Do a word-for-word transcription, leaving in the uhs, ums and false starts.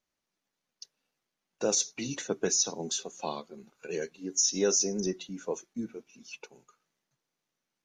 Das Bildverbesserungsverfahren reagiert sehr sensitiv auf Überbelichtung.